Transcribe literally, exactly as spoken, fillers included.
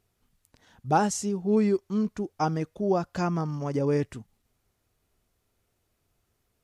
basi huyu mtu amekuwa kama mmoja wetu.